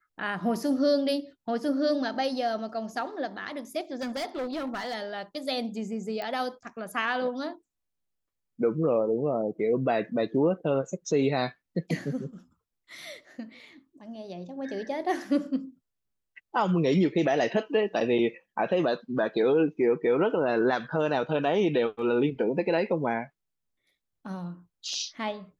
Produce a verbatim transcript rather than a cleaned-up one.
À, Hồ Xuân Hương đi. Hồ Xuân Hương mà bây giờ mà còn sống là bả được xếp vô Gen Z luôn, chứ không phải là là cái gen gì gì gì ở đâu thật là xa luôn á. Đúng rồi, đúng rồi, kiểu bà bà chúa thơ sexy ha. Bạn nghe vậy chắc phải chửi chết đó. Không, mình nghĩ nhiều khi bà lại thích đấy, tại vì bà thấy bà bà kiểu kiểu kiểu rất là làm thơ nào thơ đấy đều là liên tưởng tới cái đấy không mà. Ờ, hay.